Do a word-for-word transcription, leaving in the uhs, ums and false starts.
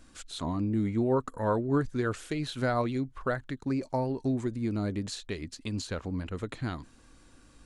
on New York are worth their face value practically all over the United States in settlement of account.